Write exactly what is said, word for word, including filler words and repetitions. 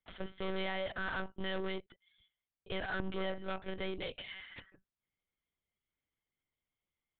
ffosiliau a amnewid i'r amgueddfa Brydeinig.